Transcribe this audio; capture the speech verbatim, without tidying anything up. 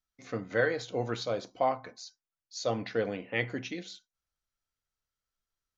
from various oversized pockets, some trailing handkerchiefs.